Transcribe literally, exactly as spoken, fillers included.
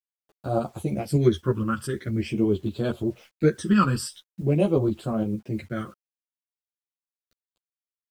Uh, I think that's always problematic and we should always be careful. But to be honest, whenever we try and think about